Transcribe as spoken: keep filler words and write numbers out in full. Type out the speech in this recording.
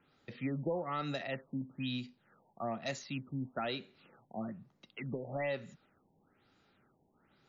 If you go on the S C P uh, S C P site, uh, they have